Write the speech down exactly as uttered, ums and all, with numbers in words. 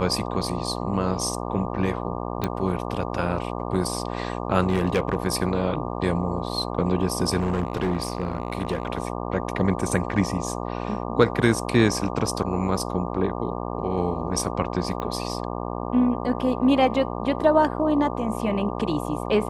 psicosis más complejo de poder tratar, pues a nivel ya profesional, digamos, cuando ya estés en una entrevista que ya cre- prácticamente está en crisis, ¿cuál crees que es el trastorno más complejo o esa parte de psicosis? Mm, ok, mira, yo, yo trabajo en atención en crisis. Es,